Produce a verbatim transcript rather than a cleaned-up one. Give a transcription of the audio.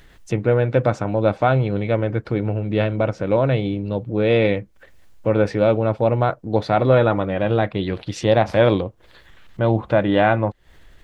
simplemente pasamos de afán y únicamente estuvimos un día en Barcelona y no pude, por decirlo de alguna forma, gozarlo de la manera en la que yo quisiera hacerlo. Me gustaría, no